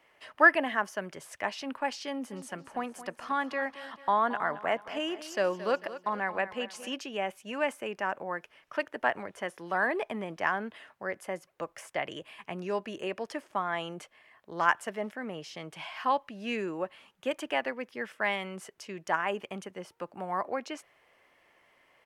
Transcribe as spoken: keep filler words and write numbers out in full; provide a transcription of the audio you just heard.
We're going to have some discussion questions and some points to ponder on our webpage. So look on our webpage, c g s u s a dot org. Click the button where it says Learn, and then down where it says Book Study. And you'll be able to find lots of information to help you get together with your friends to dive into this book more, or just